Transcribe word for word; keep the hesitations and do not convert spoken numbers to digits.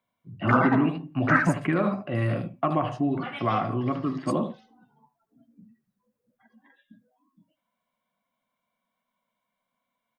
هو دبلوم مكثف كده آه، أربع شهور تبع وزارة الاتصالات.